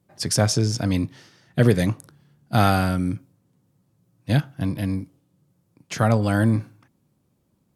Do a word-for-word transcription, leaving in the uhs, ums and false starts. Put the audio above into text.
successes. I mean, everything. Um, yeah. And, and try to learn